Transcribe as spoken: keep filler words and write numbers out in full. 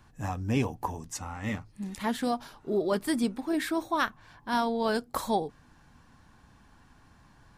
啊，没有口才呀、啊。嗯，他说我我自己不会说话啊，我口